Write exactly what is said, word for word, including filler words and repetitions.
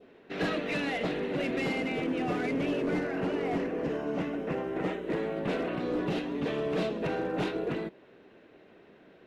So good, sleeping in your neighborhood.